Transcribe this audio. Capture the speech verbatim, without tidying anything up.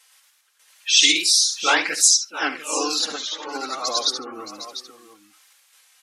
Sheets, blankets, and clothes were thrown across the room.